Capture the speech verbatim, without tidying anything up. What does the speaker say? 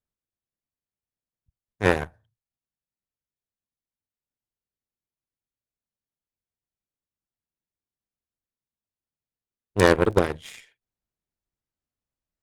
É. É verdade.